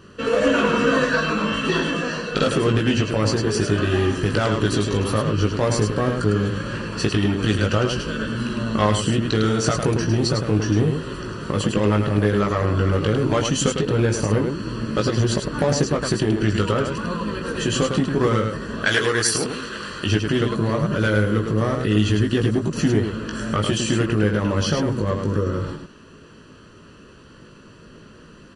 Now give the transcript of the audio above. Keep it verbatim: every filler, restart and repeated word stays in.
Tout à fait, au début je pensais que c'était des pétards ou quelque chose comme ça. Je ne pensais pas que c'était une prise d'otage. Ensuite euh, ça continue, ça continue. Ensuite on entendait l'alarme de l'hôtel. Moi je suis sorti un instant même parce que je ne pensais pas que c'était une prise d'otage. Je suis sorti pour euh, aller au resto. J'ai pris le couloir, le, le couloir et j'ai vu qu'il y avait beaucoup de fumée. Ensuite je suis retourné dans ma chambre quoi, pour... Euh,